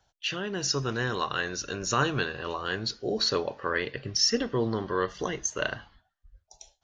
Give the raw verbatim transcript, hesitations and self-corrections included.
China Southern Airlines and Xiamen Airlines also operate a considerable number of flights there.